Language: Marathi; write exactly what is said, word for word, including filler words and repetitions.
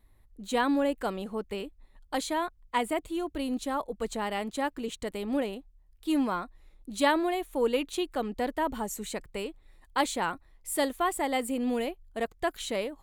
ज्यामुळे कमी होते, अशा ॲझॅथिओप्रिनच्या उपचारांच्या क्लिष्टतेमुळे किंवा ज्यामुळे फोलेटची कमतरता भासू शकते, अशा सल्फासॅलाझिनमुळे रक्तक्षय